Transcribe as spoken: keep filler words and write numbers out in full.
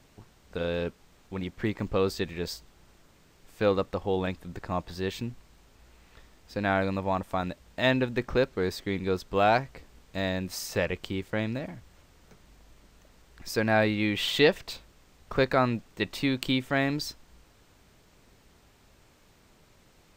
the when you pre-composed it, it just filled up the whole length of the composition. So now I'm going to want to find the end of the clip where the screen goes black and set a keyframe there. So now you use Shift, click on the two keyframes,